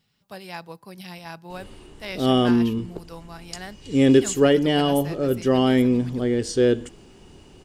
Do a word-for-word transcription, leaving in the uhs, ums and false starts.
Paliából, konyhájából, teljesen um, más módon van jelen. And it's right now uh, drawing, like I said,